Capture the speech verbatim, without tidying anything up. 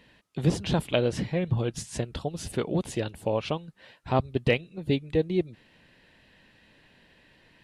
Wissenschaftler des Helmholtz-Zentrums für Ozeanforschung haben Bedenken wegen der Nebenwirkungen.